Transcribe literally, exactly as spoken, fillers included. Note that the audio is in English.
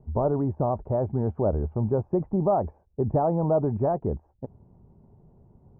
Buttery soft cashmere sweaters from just sixty bucks. Italian leather jackets.